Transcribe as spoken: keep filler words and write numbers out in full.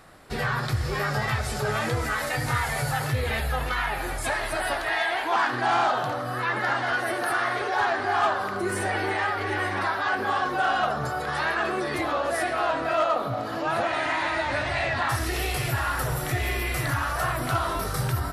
Innamorarsi con la luna del mare, partire e tornare senza sapere quando. Andando senza ritorno, ti senti anche diventare al mondo. Era l'ultimo secondo.